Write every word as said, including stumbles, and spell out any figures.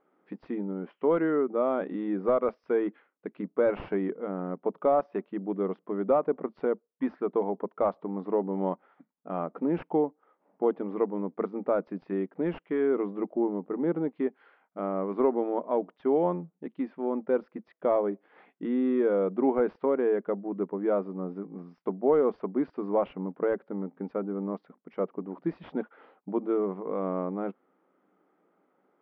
офіційну історію, да, і зараз цей такий перший е, подкаст, який буде розповідати про це. Після того подкасту ми зробимо е, книжку, потім зробимо презентацію цієї книжки, роздрукуємо примірники, е, зробимо аукціон, якийсь волонтерський цікавий. І е, друга історія, яка буде пов'язана з, з тобою особисто, з вашими проєктами кінця дев'яностих, початку двохтисячних, буде в е,